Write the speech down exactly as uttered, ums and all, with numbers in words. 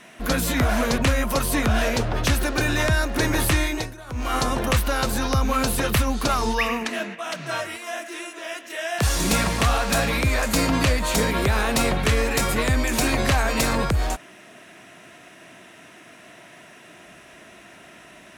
Красивые мы форсили, чистый бриллиант, примеси ни грамма. Просто взяла мое сердце, украла. Мне подари один вечер. Мне подари один вечер, я не перед теми сжиганил.